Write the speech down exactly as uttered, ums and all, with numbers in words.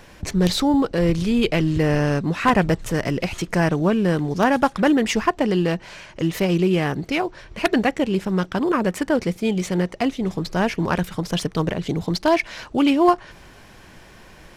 مرسوم لمحاربة الاحتكار والمضاربة. قبل ما نمشيو حتى للفاعلية نتاعو نحب نذكر اللي فما قانون عدد ستة وثلاثين لسنة ألفين وخمسطاش ومؤرخ في خمسطاش سبتمبر ألفين وخمسطاش واللي هو